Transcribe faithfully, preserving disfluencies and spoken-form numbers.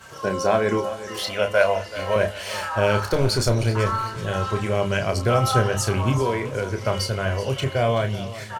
K závěru tříletého vývoje. K tomu se samozřejmě podíváme a zbilancujeme celý vývoj, zeptám se na jeho očekávání,